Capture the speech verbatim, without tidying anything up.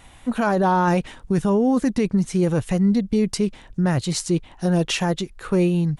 cried I, with all the dignity of offended beauty, majesty, and her tragic queen.